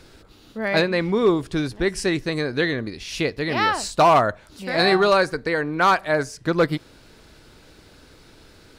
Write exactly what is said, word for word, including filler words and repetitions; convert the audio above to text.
Right. And then they move to this big city thinking that they're going to be the shit. They're going to yeah. be a star. True. And they realize that they are not as good looking